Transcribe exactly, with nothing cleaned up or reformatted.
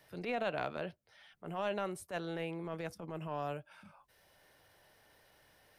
funderar över. Man har en anställning, man vet vad man har.